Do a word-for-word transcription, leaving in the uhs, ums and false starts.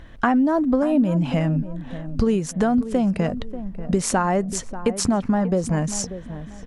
I'm not blaming him. Please don't think it. Besides, it's not my business.